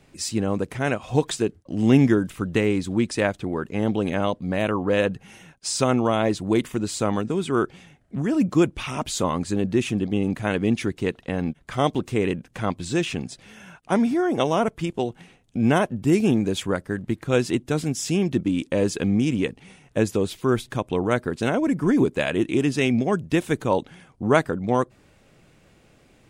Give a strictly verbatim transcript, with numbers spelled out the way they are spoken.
you know, the kind of hooks that lingered for days, weeks afterward, Ambling Alp, Madder Red, Sunrise, Wait for the Summer, those were really good pop songs in addition to being kind of intricate and complicated compositions. I'm hearing a lot of people not digging this record because it doesn't seem to be as immediate as those first couple of records. And I would agree with that. It, it is a more difficult record, more